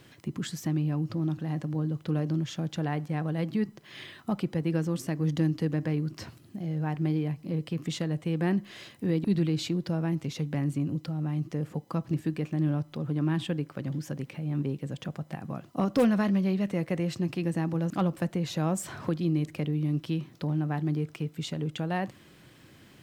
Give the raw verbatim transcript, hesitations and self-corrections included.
típusú személyautónak lehet a boldog tulajdonossal, családjával együtt, aki pedig az országos döntőbe bejut vármegye képviseletében. Ő egy üdülési utalványt és egy benzin utalványt fog kapni, függetlenül attól, hogy a második vagy a huszadik helyen végez a csapatával. A Tolna vármegyei vetélkedésnek igazából az alapvetése az, hogy innét kerüljön ki Tolna vármegyét képviselő család.